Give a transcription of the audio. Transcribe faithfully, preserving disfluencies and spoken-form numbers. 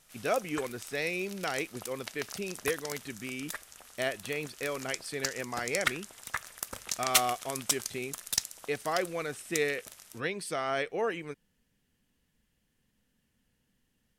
W on the same night, which on the fifteenth, they're going to be at James L. Knight Center in Miami uh, on the fifteenth. If I want to sit ringside or even